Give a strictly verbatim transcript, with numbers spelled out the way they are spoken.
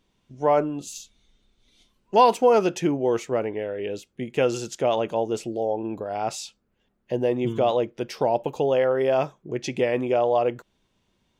runs... Well, it's one of the two worst running areas because it's got, like, all this long grass. And then you've mm. got, like, the tropical area, which, again, you got a lot of...